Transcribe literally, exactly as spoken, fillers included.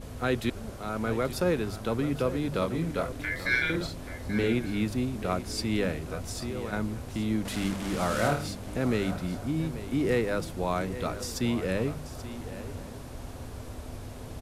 I do. Uh, my website is w w w dot computers made easy dot c a. That's C O M P U T E R S M A D E E A S Y dot C A.